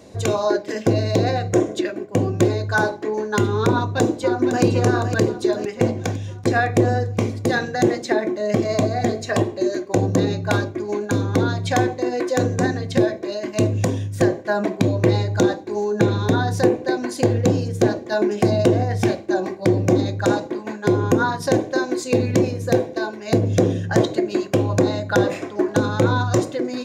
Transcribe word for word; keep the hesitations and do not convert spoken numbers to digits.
चौथ है पंचम को मैं का तू ना पंचम भैया पंचम है। छठ चंदन छठ है छठ को मैं का तू ना छठ चंदन छठ है। सप्तम को मैं का तू ना सप्तम सीढ़ी सप्तम है। सप्तम को मैं का तू ना सप्तम सीढ़ी सप्तम है। अष्टमी को मैं का तू ना अष्टमी